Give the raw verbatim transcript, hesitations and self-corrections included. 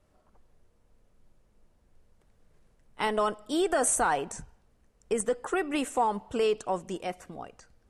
And on either side is the cribriform plate of the ethmoid.